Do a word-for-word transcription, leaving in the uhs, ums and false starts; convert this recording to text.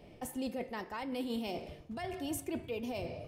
असली घटना का नहीं है बल्कि स्क्रिप्टेड है।